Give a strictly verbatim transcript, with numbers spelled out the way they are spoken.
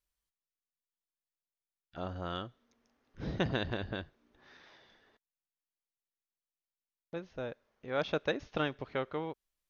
Aham. Pois é. Eu acho até estranho, porque é o que eu,